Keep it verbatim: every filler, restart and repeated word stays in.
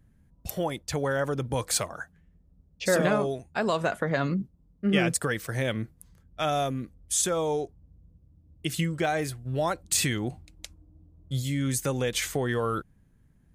point to wherever the books are. Sure. So, no, I love that for him. Mm-hmm. Yeah, it's great for him. Um, so if you guys want to use the Lich for your